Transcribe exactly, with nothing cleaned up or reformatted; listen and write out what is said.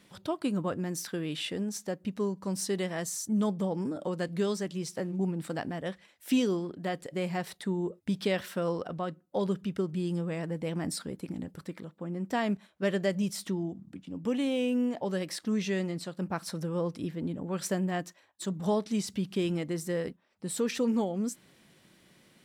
We're talking about menstruations that people consider as not done, or that girls at least, and women for that matter, feel that they have to be careful about other people being aware that they're menstruating at a particular point in time, whether that leads to, you know, bullying, other exclusion in certain parts of the world, even, you know, worse than that. So broadly speaking, it is the, the social norms.